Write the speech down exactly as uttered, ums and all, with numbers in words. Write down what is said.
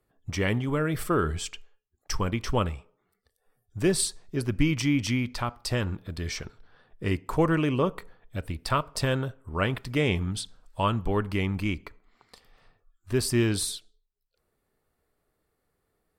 January first, twenty twenty. This is the B G G Top ten edition, a quarterly look at the top ten ranked games on BoardGameGeek. This is